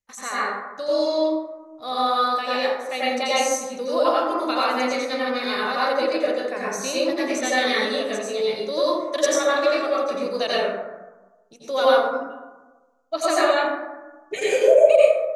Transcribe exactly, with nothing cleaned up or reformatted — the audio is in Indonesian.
satu uh, kayak franchise gitu, aku lupa franchise namanya apa, tapi dia dapat gasing, nanti bisa nyanyi gasingnya itu, terus orang pilih waktu diputer. Itu aku. Oh, sama.